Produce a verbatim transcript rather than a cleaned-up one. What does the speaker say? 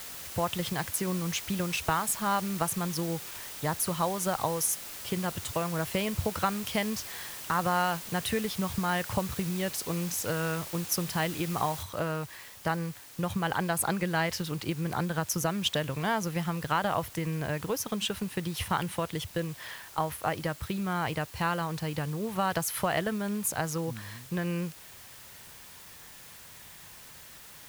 sportlichen Aktionen und Spiel und Spaß haben, was man so ja zu Hause aus Kinderbetreuung oder Ferienprogrammen kennt, aber natürlich nochmal komprimiert und, äh, und zum Teil eben auch äh, dann nochmal anders angeleitet und eben in anderer Zusammenstellung. Ne? Also wir haben gerade auf den äh, größeren Schiffen, für die ich verantwortlich bin, auf Aida Prima, Aida Perla und Aida Nova, das Four Elements, also mhm. einen